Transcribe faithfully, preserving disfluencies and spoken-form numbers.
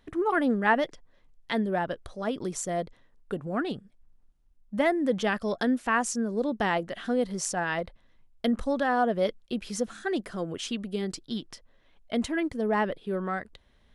"Good morning, Rabbit." And the rabbit politely said, "Good morning." Then the jackal unfastened the little bag that hung at his side and pulled out of it a piece of honeycomb which he began to eat. And turning to the rabbit, he remarked,